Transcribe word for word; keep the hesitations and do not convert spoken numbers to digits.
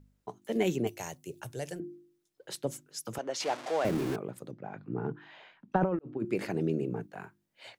Δεν έγινε κάτι. Απλά ήταν στο, στο φαντασιακό έμεινε όλο αυτό το πράγμα. Παρόλο που υπήρχαν μηνύματα.